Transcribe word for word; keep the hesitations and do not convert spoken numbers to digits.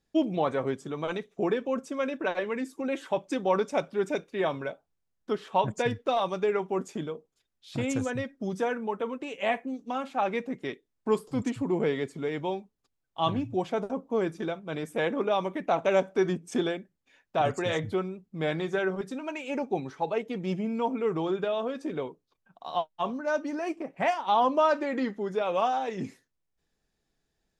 খুব মজা হয়েছিল, মানে ফোরে পড়ছি মানে প্রাইমারি স্কুলের সবচেয়ে বড় ছাত্রছাত্রী আমরা, তো সব আচ্ছা দায়িত্ব আমাদের ওপর ছিল। সেই আচ্ছা আচ্ছা মানে পূজার মোটামুটি এক মাস আগে থেকে প্রস্তুতি আচ্ছা। শুরু হয়ে গেছিল, এবং আমি হুম। কোষাধ্যক্ষ হয়েছিলাম, মানে স্যার হলো আমাকে টাকা রাখতে দিচ্ছিলেন, আচ্ছা তারপরে আচ্ছা একজন ম্যানেজার হয়েছিল, মানে এরকম সবাইকে বিভিন্ন হলো রোল দেওয়া হয়েছিল। আ- আমরা বি লাইক, হ্যাঁ আমাদেরই পূজা ভাই।